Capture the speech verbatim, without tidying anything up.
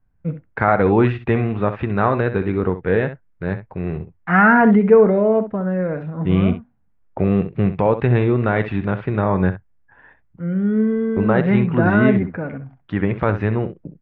Cara, hoje temos a final, né, da Liga Europeia, né, com, Ah, Liga Europa, né, velho? sim, Aham. com, com Tottenham e United na final, né? O Hum, United, verdade, inclusive, cara. que vem fazendo